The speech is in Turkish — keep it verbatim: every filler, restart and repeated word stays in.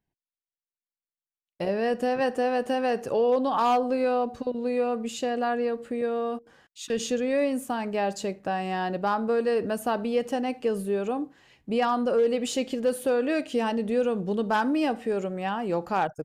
Evet, evet, evet, evet. O onu allıyor, pulluyor, bir şeyler yapıyor. Şaşırıyor insan gerçekten yani. Ben böyle mesela bir yetenek yazıyorum. Bir anda öyle bir şekilde söylüyor ki hani diyorum bunu ben mi yapıyorum ya? Yok artık.